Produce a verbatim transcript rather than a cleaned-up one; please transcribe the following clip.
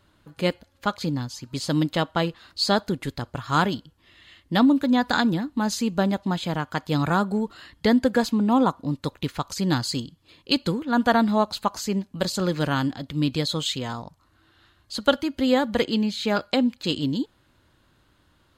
target vaksinasi bisa mencapai satu juta per hari. Namun kenyataannya masih banyak masyarakat yang ragu dan tegas menolak untuk divaksinasi. Itu lantaran hoaks vaksin berseliweran di media sosial. Seperti pria berinisial M C ini,